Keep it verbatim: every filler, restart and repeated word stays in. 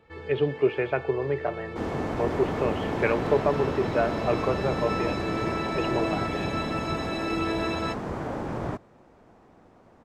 És un procés econòmicament molt costós, però un cop amortitzat, el cost de còpia és molt baix.